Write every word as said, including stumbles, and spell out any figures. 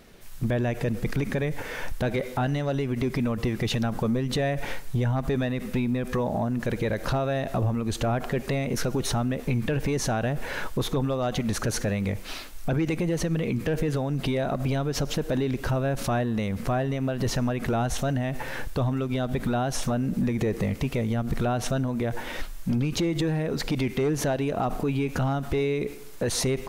Bell icon पे click करें ताकि आने वाली वीडियो की नोटिफिकेशन आपको मिल जाए। यहाँ पे मैंने प्रीमियर प्रो ऑन करके रखा हुआ है। अब हम लोग स्टार्ट करते हैं। इसका कुछ सामने इंटरफेस आ रहा है, उसको हम लोग आज डिस्कस करेंगे। अभी देखें जैसे मैंने इंटरफेस ऑन किया, अब यहाँ पे सबसे पहले लिखा हुआ है फाइल नेम। फाइल नेम जैसे हमारी क्लास वन है तो हम लोग यहाँ पे क्लास वन लिख देते हैं, ठीक है। यहाँ पे क्लास वन हो गया। नीचे जो है उसकी डिटेल्स आ रही है, आपको ये कहाँ पे सेव